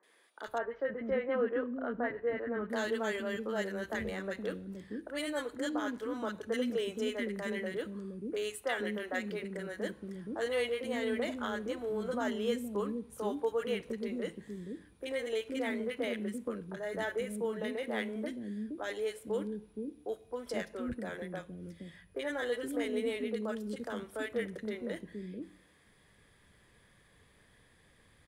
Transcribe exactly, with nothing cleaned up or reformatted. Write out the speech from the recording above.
അപ്പൊ അത് ശ്രദ്ധിച്ചു കഴിഞ്ഞാൽ ഒരു പരിധി വരെ നമുക്ക് ആ ഒരു വഴുവഴുപ്പ് വരുന്നത് തടയാൻ പറ്റും. അപ്പൊ ഇനി നമുക്ക് ബാത്റൂം മൊത്തത്തിൽ ക്ലീൻ ചെയ്തെടുക്കാനുള്ള ഒരു പേസ്റ്റ് ആണ് ഉണ്ടാക്കി എടുക്കുന്നത്. അതിന് വേണ്ടിയിട്ട് ഞാനിവിടെ ആദ്യം മൂന്ന് വലിയ സ്പൂൺ സോപ്പ് പൊടി എടുത്തിട്ടുണ്ട്. പിന്നെ ഇതിലേക്ക് രണ്ട് ടേബിൾ സ്പൂൺ, അതായത് അതേ സ്പൂണിൽ തന്നെ രണ്ട് വലിയ സ്പൂൺ ഉപ്പും ചേർത്ത് കൊടുക്കുകയാണ് കേട്ടോ. പിന്നെ നല്ലൊരു സ്മെല്ലിന് വേണ്ടിയിട്ട് കുറച്ച് കംഫർട്ട് എടുത്തിട്ടുണ്ട്.